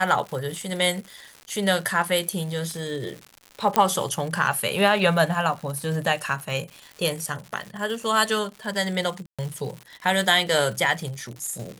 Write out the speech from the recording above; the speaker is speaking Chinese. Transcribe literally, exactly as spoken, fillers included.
老婆就去那边去那个咖啡厅，就是泡泡手冲咖啡，因为他原本他老婆就是在咖啡店上班，他就说他就他在那边都不工作，他就当一个家庭主妇，